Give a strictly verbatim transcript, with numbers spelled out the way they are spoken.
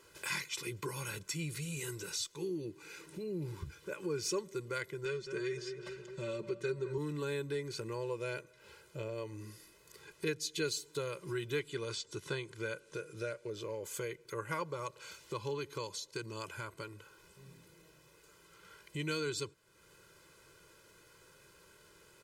actually brought a T V into school. Ooh, that was something back in those days. Uh, but then the moon landings and all of that. Um, it's just uh, ridiculous to think that, that that was all faked. Or how about the Holocaust did not happen? You know, there's a